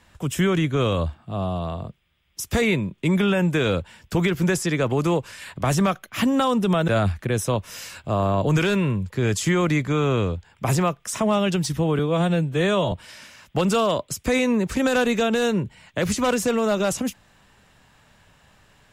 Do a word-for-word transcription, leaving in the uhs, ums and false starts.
주요 리그 어, 스페인, 잉글랜드, 독일 분데스리가 모두 마지막 한 라운드만. 그래서 어, 오늘은 그 주요 리그 마지막 상황을 좀 짚어보려고 하는데요. 먼저 스페인 프리메라 리가는 에프씨 바르셀로나가 삼십